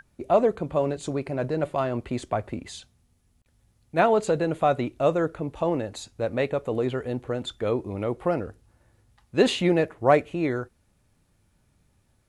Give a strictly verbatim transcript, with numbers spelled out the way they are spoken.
the other components so we can identify them piece by piece. Now let's identify the other components that make up the Laser Imprints Go Uno printer. This unit right here